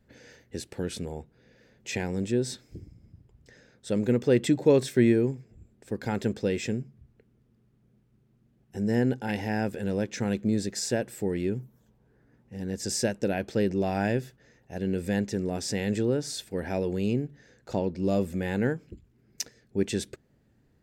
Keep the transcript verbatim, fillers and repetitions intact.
his personal challenges. So I'm going to play two quotes for you for contemplation. And then I have an electronic music set for you. And it's a set that I played live at an event in Los Angeles for Halloween called Love Manor, which is